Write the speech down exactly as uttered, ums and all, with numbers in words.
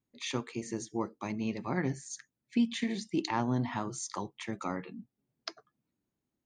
which showcases work by native artists, features the Allen House Sculpture Garden.